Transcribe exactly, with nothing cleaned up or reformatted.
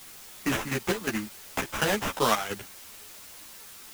is the ability to transcribe